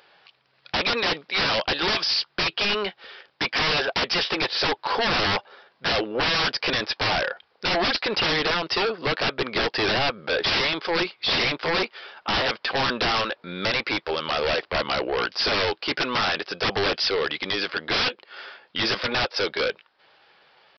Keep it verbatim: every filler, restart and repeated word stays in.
again, I, you know, I love speaking because I just think it's so cool that words can inspire. Now, words can tear you down, too. Look, I've been guilty of that, but shamefully, shamefully, I have torn down many people in my life by my words. So keep in mind, it's a double-edged sword. You can use it for good, use it for not so good.